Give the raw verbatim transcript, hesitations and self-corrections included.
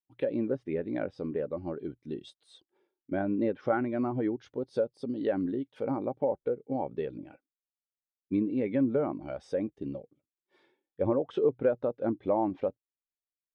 och investeringar som redan har utlysts. Men nedskärningarna har gjorts på ett sätt som är jämlikt för alla parter och avdelningar. Min egen lön har jag sänkt till noll. Jag har också upprättat en plan för att